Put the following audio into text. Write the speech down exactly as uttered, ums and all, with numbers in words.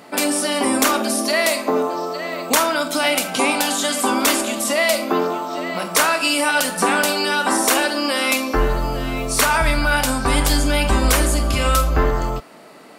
Been sending up the state. Wanna play the game, that's just a risk you take. My doggy held it down, he never said a name. Sorry, my new bitches make you insecure.